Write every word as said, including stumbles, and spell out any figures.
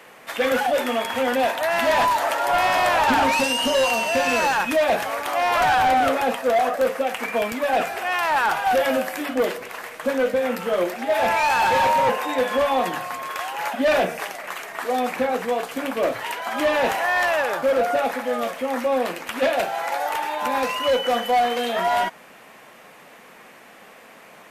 Dennis Sligman on clarinet. Yes. Yeah. Peter Santora on tenor. Yeah. Yes. Yeah. Andrew Lester, alto saxophone. Yes. Yeah. Shannon Seabrook, tenor banjo. Yes. Yeah. Bob Garcia, drums. Yes. Ron Caswell, tuba. Yes. Yeah. Curtis Safferman on trombone. Yes. Matt Swift on violin.